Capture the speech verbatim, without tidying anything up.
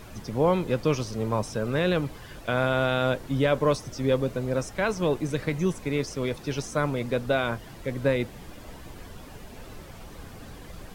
сетевом, я тоже занимался эн элем. Я просто тебе об этом не рассказывал. И заходил, скорее всего, я в те же самые года, когда и